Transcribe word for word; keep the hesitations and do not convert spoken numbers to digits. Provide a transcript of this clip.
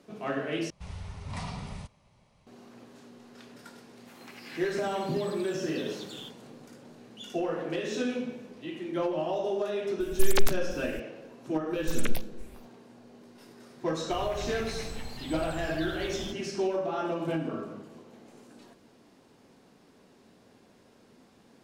are your A C. Here's how important this is. For admission, you can go all the way to the June test date for admission. For scholarships, you got to have your A C T score by November.